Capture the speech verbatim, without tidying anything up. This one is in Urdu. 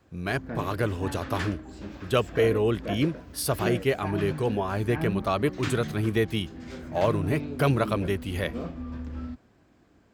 میں پاگل ہو جاتا ہوں جب پے رول ٹیم صفائی کے عملے کو معاہدے کے مطابق اجرت نہیں دیتی اور انہیں کم رقم دیتی ہے۔